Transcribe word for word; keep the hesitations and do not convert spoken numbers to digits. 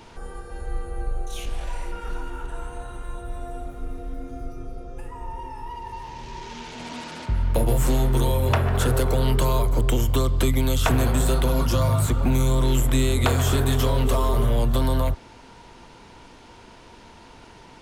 Baba flow bro, çete kontak. Otuz dörtte güneş yine bize doğacak. Sıkmıyoruz diye gevşedi contan. O Adana'nın